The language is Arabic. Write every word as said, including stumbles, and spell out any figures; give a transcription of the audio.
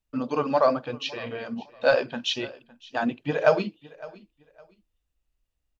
ان دور المرأة ما كانش ما كانش يعني كبير قوي.